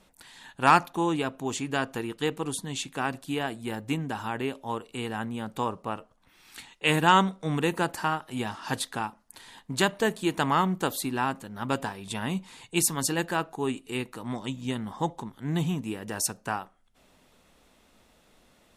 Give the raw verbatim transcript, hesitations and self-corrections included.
رات کو یا پوشیدہ طریقے پر اس نے شکار کیا یا دن دہاڑے اور اعلانیہ طور پر، احرام عمرے کا تھا یا حج کا، جب تک یہ تمام تفصیلات نہ بتائی جائیں اس مسئلے کا کوئی ایک معین حکم نہیں دیا جا سکتا۔